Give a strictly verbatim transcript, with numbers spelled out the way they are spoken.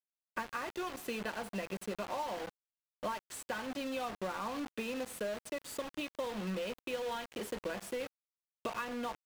And I don't see that as negative at all. Like, standing your ground, being assertive, some people may feel like it's aggressive, but I'm not